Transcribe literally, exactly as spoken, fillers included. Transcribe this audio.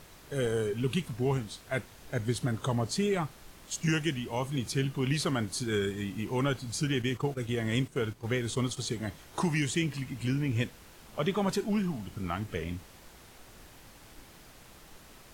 øh, logik for burhøns, at, at hvis man kommer til at styrke de offentlige tilbud, ligesom man øh, i, under de tidligere V K regeringer indførte private sundhedsforsikringer, kunne vi jo se en glidning hen. Og det kommer til at udhule på den lange bane.